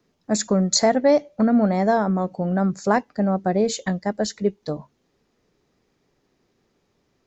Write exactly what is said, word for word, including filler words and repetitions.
Es conserva una moneda amb el cognom Flac que no apareix en cap escriptor.